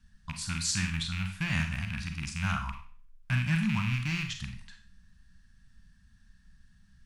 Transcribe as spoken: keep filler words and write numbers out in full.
Not so serious an affair then as it is now, and everyone engaged in it.